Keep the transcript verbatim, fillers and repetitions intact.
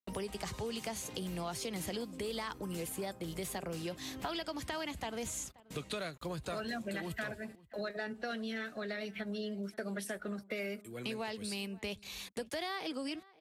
Políticas Públicas e Innovación en Salud de la Universidad del Desarrollo. Paula, ¿cómo está? Buenas tardes. Doctora, ¿cómo está? Hola, buenas tardes. Hola, Antonia. Hola, Benjamín. Gusto conversar con ustedes. Igualmente. Igualmente. Pues. Doctora, el gobierno